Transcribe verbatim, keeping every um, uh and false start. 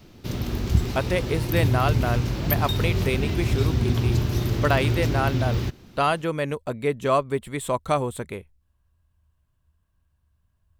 ਅਤੇ ਇਸ ਦੇ ਨਾਲ ਨਾਲ ਮੈਂ ਆਪਣੀ ਟ੍ਰੇਨਿੰਗ ਵੀ ਸ਼ੁਰੂ ਕੀਤੀ ਪੜ੍ਹਾਈ ਦੇ ਨਾਲ ਨਾਲ ਤਾਂ ਜੋ ਮੈਨੂੰ ਅੱਗੇ ਜੌਬ ਵਿੱਚ ਵੀ ਸੌਖਾ ਹੋ ਸਕੇ।